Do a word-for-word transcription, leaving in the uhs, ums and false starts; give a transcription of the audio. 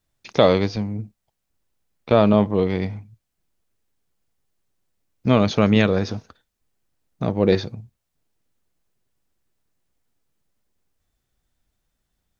Claro, que se... Claro, no, porque... No, no, es una mierda eso. No, por eso.